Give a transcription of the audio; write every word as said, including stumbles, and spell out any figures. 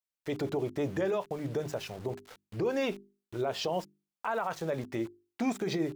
fait autorité dès lors qu'on lui donne sa chance. Donc, donnez la chance à la rationalité. Tout ce que j'ai